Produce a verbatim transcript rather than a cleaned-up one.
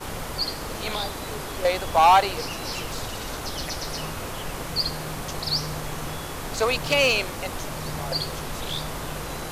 He might be the body. So he came and